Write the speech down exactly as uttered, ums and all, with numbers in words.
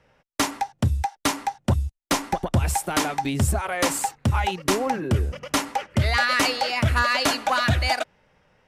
Basta la Bizares Idol. Fly high water.